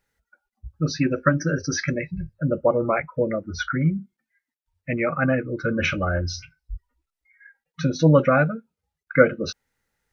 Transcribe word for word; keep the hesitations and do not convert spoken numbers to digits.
you'll see the printer is disconnected in the bottom right corner of the screen, and you're unable to initialize. To install the driver, go to the